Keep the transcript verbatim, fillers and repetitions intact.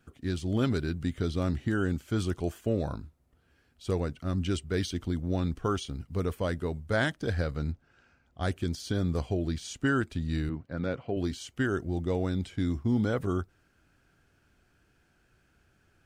is limited because I'm here in physical form. So I, I'm just basically one person. But if I go back to heaven, I can send the Holy Spirit to you, and that Holy Spirit will go into whomever